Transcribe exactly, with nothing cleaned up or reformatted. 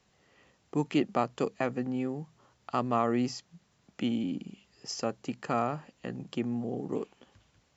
Bukit Batok Avenue Amaris By Santika and Ghim Moh Road